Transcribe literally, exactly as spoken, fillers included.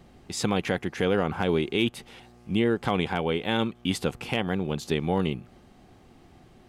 a semi-tractor trailer on Highway eight near County Highway M east of Cameron Wednesday morning.